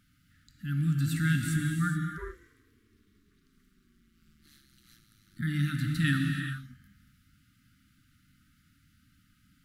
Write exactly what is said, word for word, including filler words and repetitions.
And move the thread forward. There you have the tail.